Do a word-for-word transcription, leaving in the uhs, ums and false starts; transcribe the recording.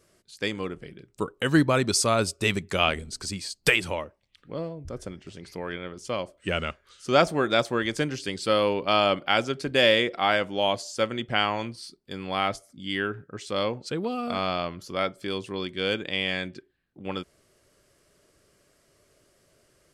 Stay motivated. For everybody besides David Goggins, because he stays hard. Well, that's an interesting story in and of itself. Yeah, I know. So that's where that's where it gets interesting. So um, as of today, I have lost seventy pounds in the last year or so. Say what? Um, so that feels really good. And one of the